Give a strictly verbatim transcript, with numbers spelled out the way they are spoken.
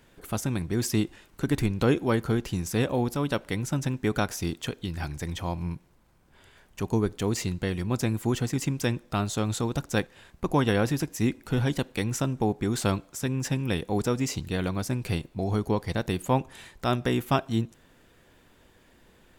發聲明表示，佢嘅團隊為佢填寫澳洲入境申請表格時出現行政錯誤。祖高域早前被聯邦政府取消簽證，但上訴得直。不過又有消息指，佢喺入境申報表上聲稱嚟澳洲之前嘅兩個星期冇去過其他地方，但被發現